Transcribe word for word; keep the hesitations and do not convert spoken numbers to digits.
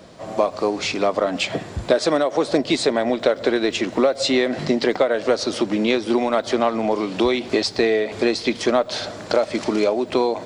Bacău și la Vrancea. De asemenea, au fost închise mai multe artere de circulație, dintre care aș vrea să subliniez drumul național numărul doi, este restricționat traficului auto